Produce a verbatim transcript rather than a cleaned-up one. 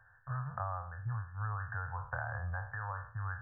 Mm-hmm. Um, he was really good with that, and I feel like he would